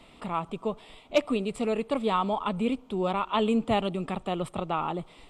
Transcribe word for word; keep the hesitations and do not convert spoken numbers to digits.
e quindi ce lo ritroviamo addirittura all'interno di un cartello stradale.